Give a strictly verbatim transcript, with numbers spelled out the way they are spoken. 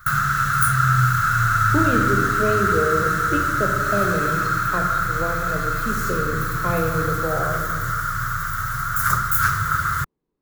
Who is the stranger who picks up Annie at one of the kissing, eyeing the ball?